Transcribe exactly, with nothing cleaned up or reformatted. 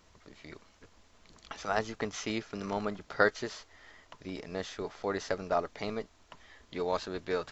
review. So as you can see, from the moment you purchase the initial forty-seven dollar payment, you'll also be able to